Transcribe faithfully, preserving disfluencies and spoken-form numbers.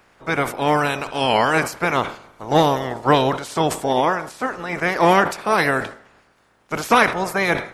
A bit of R and R. It's been a long road so far, and certainly they are tired. The disciples, they had